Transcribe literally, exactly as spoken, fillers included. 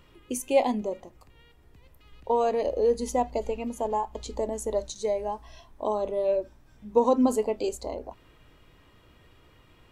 इसके अंदर तक, और जिसे आप कहते हैं कि मसाला अच्छी तरह से रच जाएगा और बहुत मज़े का टेस्ट आएगा।